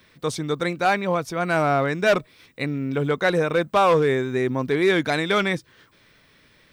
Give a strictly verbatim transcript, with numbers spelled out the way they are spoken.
Estos ciento treinta años se van a vender en los locales de Red Pagos de, de Montevideo y Canelones.